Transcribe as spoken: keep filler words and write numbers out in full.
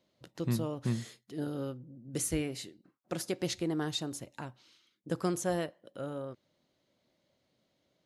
to, co hmm, hmm. by si, prostě pěšky nemá šanci. A dokonce